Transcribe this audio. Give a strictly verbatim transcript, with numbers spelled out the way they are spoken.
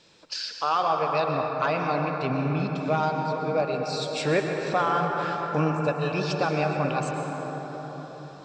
Aber wir werden noch einmal mit dem Mietwagen so über den Strip fahren und uns das Lichtermeer von Las